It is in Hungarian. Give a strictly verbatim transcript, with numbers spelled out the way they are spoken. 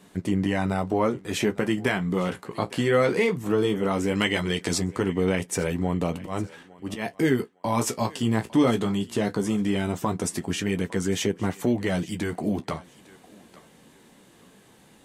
Indiánából, és ő pedig Dan Burke, akiről évről évre azért megemlékezünk körülbelül egyszer egy mondatban. Ugye ő az, akinek tulajdonítják az Indiana fantasztikus védekezését már Fogel idők óta.